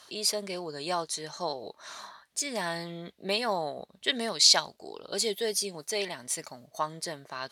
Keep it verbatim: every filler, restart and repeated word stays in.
医生给我的药之后，竟然没有就没有效果了，而且最近我这一两次恐慌症发